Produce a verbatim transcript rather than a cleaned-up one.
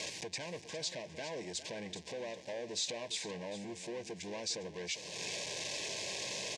The town of Prescott Valley is planning to pull out all the stops for an all-new fourth of July celebration.